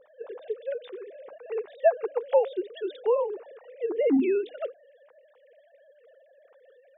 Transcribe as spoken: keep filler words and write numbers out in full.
Set the pulses to slow, and then use